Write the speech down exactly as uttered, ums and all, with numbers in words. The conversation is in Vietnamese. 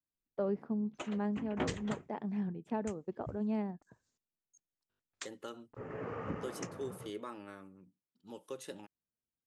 Tôi không mang theo đồ nội tạng nào để trao đổi với cậu đâu nha. Yên tâm, tôi chỉ thu phí bằng à, một câu chuyện ngắn.